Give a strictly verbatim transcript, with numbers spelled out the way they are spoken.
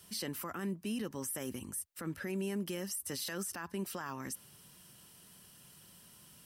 For unbeatable savings, from premium gifts to show-stopping flowers.